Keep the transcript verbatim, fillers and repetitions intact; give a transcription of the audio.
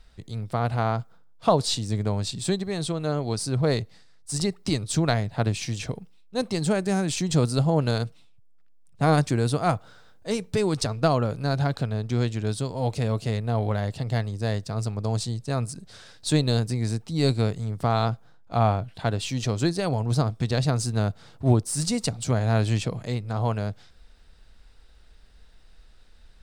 引发他好奇这个东西，所以就变成说呢，我是会直接点出来他的需求。那点出来对他的需求之后呢，他觉得说啊，哎，被我讲到了，那他可能就会觉得说 ，OK OK， 那我来看看你在讲什么东西这样子。所以呢，这个是第二个引发啊、呃、他的需求。所以在网络上比较像是呢，我直接讲出来他的需求，哎，然后呢。